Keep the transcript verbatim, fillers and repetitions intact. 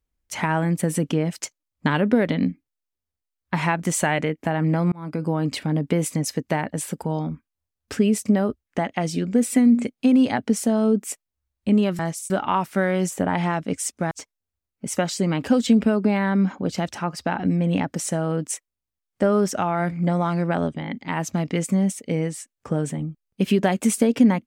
talents as a gift, not a burden, I have decided that I'm no longer going to run a business with that as the goal. Please note that as you listen to any episodes, any of us, the offers that I have expressed, especially my coaching program, which I've talked about in many episodes, those are no longer relevant as my business is closing. If you'd like to stay connected